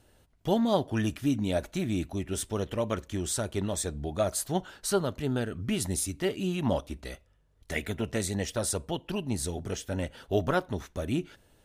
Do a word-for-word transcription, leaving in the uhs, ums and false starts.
По-малко ликвидни активи, които според Робърт Кийосаки носят богатство, са, например, бизнесите и имотите. Тъй като тези неща са по-трудни за обръщане обратно в пари,